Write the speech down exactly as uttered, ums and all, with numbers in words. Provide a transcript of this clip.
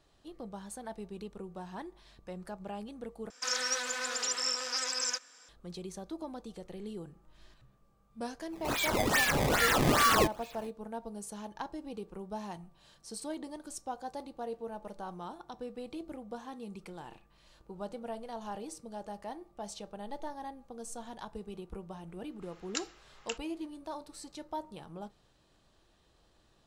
Ini pembahasan A P B D perubahan, Pemkab Merangin berkurang menjadi satu koma tiga triliun. Bahkan Pemkab bersama dapat paripurna pengesahan A P B D perubahan. Sesuai dengan kesepakatan di paripurna pertama, A P B D perubahan yang digelar. Bupati Merangin Al-Haris mengatakan pasca penandatanganan pengesahan A P B D perubahan dua ribu dua puluh, O P D diminta untuk secepatnya melakukan